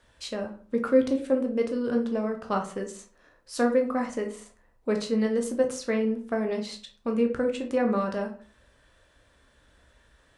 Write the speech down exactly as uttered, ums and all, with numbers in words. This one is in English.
recruited from the middle and lower classes, serving gratis, which in Elizabeth's reign furnished, on the approach of the Armada,